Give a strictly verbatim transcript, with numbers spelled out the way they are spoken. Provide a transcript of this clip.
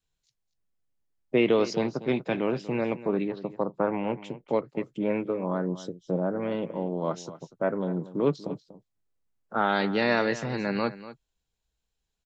Pero siento que el calor sí no lo podría soportar mucho porque tiendo a desesperarme o a sofocarme incluso. Ah, ya a veces en la noche.